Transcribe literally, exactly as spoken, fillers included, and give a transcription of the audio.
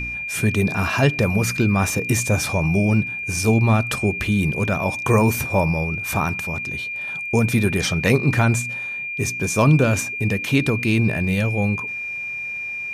Für den Erhalt der Muskelmasse ist das Hormon Somatropin oder auch Growth Hormone verantwortlich. Und wie du dir schon denken kannst, ist besonders in der ketogenen Ernährung